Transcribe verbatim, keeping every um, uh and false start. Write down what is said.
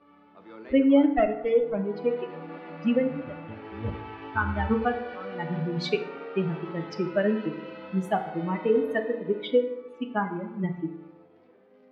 Premier fairy tale કહે છે કે જીવનની દરેક કામદારો પર ત્રણ લાગી હોય છે તે હકીકત છે, પરંતુ મુસાફરો માટે સતત વિક્ષેપ સ્વીકાર્ય નથી.